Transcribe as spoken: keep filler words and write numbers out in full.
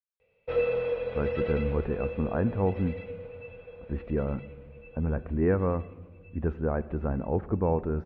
Falls wir dann heute erstmal eintauchen, dass ich dir einmal erkläre, wie das Leibdesign aufgebaut ist,